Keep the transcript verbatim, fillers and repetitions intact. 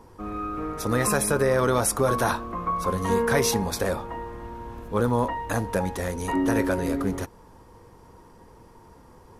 その優しさで俺は救われた。それに改心もしたよ。俺もあんたみたいに誰かの役に立つ